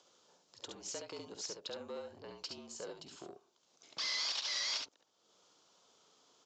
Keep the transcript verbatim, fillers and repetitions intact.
the twenty-second of September nineteen seventy-four.